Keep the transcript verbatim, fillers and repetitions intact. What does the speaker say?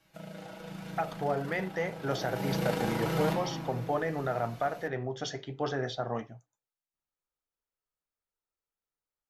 Actualmente, los artistas de videojuegos componen una gran parte de muchos equipos de desarrollo.